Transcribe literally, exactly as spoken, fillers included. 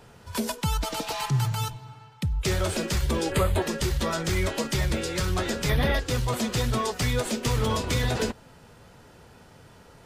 Quiero sentir tu cuerpo junto al mío, porque mi alma ya tiene tiempo sintiendo frío. Si tú lo quieres